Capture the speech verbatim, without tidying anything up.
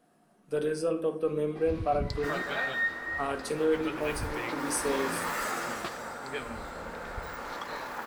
The results of the membrane parectomy are generally considered to be safe.